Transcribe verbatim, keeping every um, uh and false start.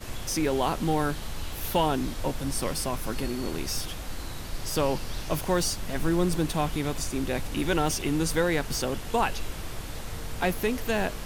see a lot more fun open source software getting released. So, of course, everyone's been talking about the Steam Deck, even us in this very episode, but I think that